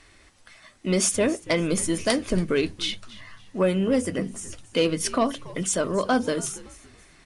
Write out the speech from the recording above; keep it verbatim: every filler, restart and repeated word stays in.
Mister and Missus Lethbridge were in residence, David Scott and several others.